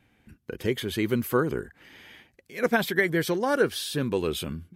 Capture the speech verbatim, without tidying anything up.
that takes us even further. You know, Pastor Greg, there's a lot of symbolism